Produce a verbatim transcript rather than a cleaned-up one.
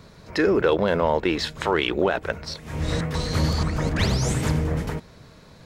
do to win all these free weapons?